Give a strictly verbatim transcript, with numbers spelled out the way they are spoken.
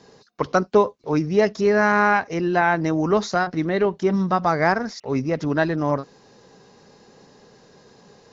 Por tanto, hoy día queda en la nebulosa, primero, quién va a pagar. Hoy día tribunales no